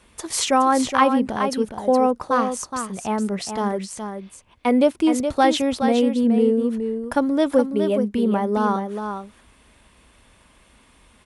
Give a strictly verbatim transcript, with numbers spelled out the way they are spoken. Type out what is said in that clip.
of straw and ivy buds with coral clasps and amber studs. And if these pleasures may thee move, come live with me and be my love.